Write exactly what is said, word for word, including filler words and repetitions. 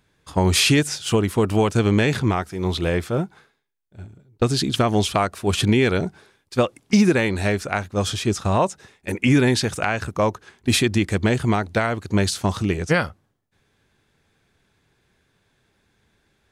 gewoon shit, sorry voor het woord, hebben meegemaakt in ons leven. Uh, dat is iets waar we ons vaak voor generen. Terwijl iedereen heeft eigenlijk wel zijn shit gehad. En iedereen zegt eigenlijk ook, die shit die ik heb meegemaakt, daar heb ik het meeste van geleerd. Ja.